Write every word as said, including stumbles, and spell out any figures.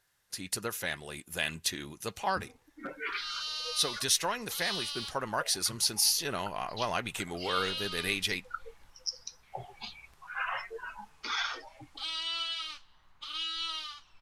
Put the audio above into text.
to their family than to the party. So destroying the family has been part of Marxism since, you know, uh, well, I became aware of it at age eight.